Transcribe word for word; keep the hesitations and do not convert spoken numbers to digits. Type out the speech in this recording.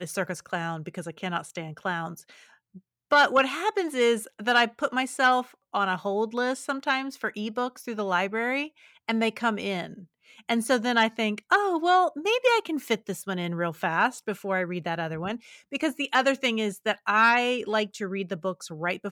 a circus clown because I cannot stand clowns. But what happens is that I put myself on a hold list sometimes for ebooks through the library, and they come in. And so then I think, oh, well, maybe I can fit this one in real fast before I read that other one. Because the other thing is that I like to read the books right